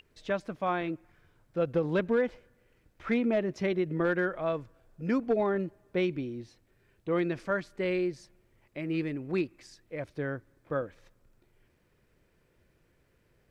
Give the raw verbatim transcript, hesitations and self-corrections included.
justifying the deliberate, premeditated murder of newborn babies during the first days and even weeks after birth.